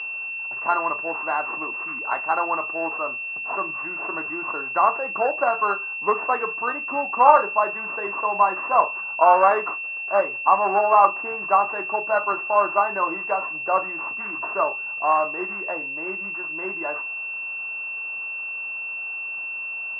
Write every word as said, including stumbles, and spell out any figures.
I kind of want to pull some absolute heat. I kind of want to pull some some juicer magoosers. Daunte Culpepper looks like a pretty cool card, if I do say so myself. All right? Hey, I'm a rollout king. Daunte Culpepper, as far as I know, he's got some W speed. So, uh, maybe, hey, maybe, just maybe, I...